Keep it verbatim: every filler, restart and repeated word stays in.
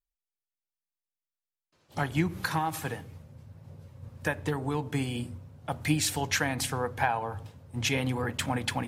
Are you confident that there will be a peaceful transfer of power in January twenty twenty?